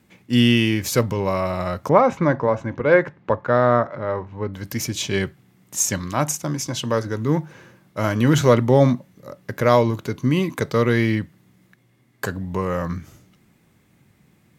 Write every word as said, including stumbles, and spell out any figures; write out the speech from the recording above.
И все было классно, классный проект, пока в две тысячи семнадцатом, если не ошибаюсь, году не вышел альбом A Crowd Looked at Me, который как бы